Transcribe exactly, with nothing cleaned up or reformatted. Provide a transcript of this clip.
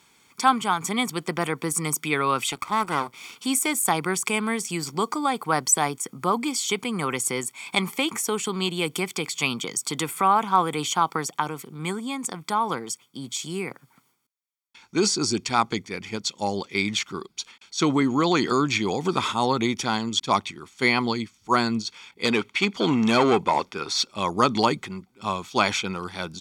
Tom Johnson is with the Better Business Bureau of Chicago. He says cyber scammers use lookalike websites, bogus shipping notices, and fake social media gift exchanges to defraud holiday shoppers out of millions of dollars each year. This is a topic that hits all age groups. So we really urge you over the holiday times, talk to your family, friends, and if people know about this, a red light can uh, flash in their heads.